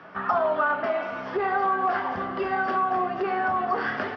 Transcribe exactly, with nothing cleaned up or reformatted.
Oh, I miss you, you, you.